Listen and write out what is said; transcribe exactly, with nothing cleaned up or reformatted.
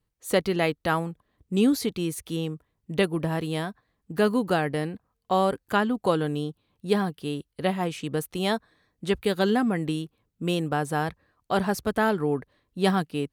satellite town new city scheme ڈگوڈھاریاں، گگو garden اور کالو colony یہاں کی رہائشی بستیاں جبکہ غلہ منڈی، مین بازار اور ہسپتال روڈ یہاں کے